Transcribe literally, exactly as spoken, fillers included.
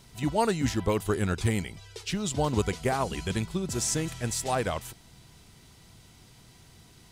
If you want to use your boat for entertaining, choose one with a galley that includes a sink and slide-out.